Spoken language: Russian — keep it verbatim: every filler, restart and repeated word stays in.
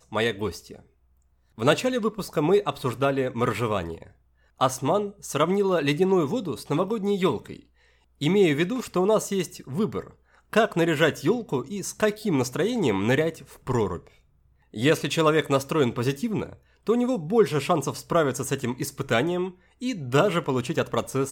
моя гостья. В начале выпуска мы обсуждали моржевание. Осман сравнила ледяную воду с новогодней елкой, имея в виду, что у нас есть выбор, как наряжать елку и с каким настроением нырять в прорубь. Если человек настроен позитивно, то у него больше шансов справиться с этим испытанием и даже получить от процесса